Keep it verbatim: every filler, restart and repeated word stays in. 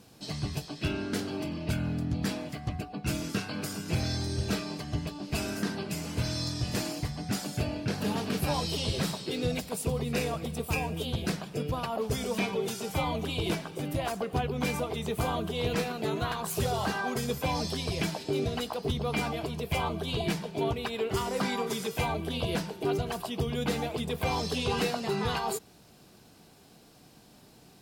있으니까 소리내어 이제 funky 음바로 위로하고 이제 funky 스텝을 밟으면서 이제 funky then announce yo 우리는 funky 있으니까 비벼가며 이제 funky 머리를 아래 위로 이제 funky 가장 없이 돌려대며 이제 funky then announce